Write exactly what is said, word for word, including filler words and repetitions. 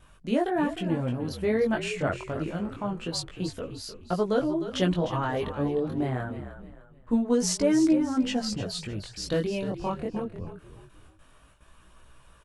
The other afternoon I was very much struck by the unconscious pathos of a little, gentle-eyed old man who was standing on Chestnut Street studying a pocket notebook.